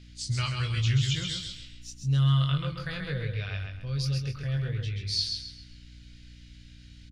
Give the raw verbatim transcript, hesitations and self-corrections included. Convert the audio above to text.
It's not really juice juice? No, I'm a cranberry guy. I've always liked the cranberry juice.